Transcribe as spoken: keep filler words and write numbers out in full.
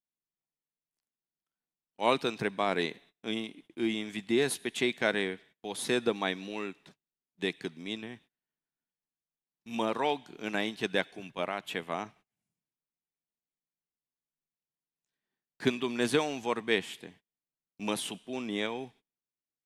O altă întrebare. Îi, îi invidiez pe cei care posedă mai mult decât mine? Mă rog înainte de a cumpăra ceva? Când Dumnezeu îmi vorbește, mă supun eu